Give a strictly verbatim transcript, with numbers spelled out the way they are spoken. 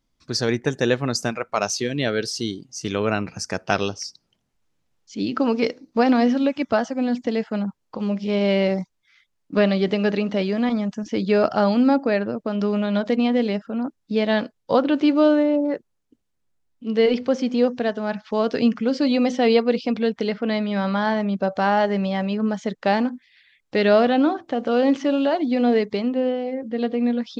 Pues ahorita el teléfono está en reparación y a ver si, si logran rescatarlas. Sí, como que, bueno, eso es lo que pasa con los teléfonos. Como que, bueno, yo tengo treinta y un años, entonces yo aún me acuerdo cuando uno no tenía teléfono y eran otro tipo de, de dispositivos para tomar fotos. Incluso yo me sabía, por ejemplo, el teléfono de mi mamá, de mi papá, de mis amigos más cercanos, pero ahora no, está todo en el celular y uno depende de, de la tecnología.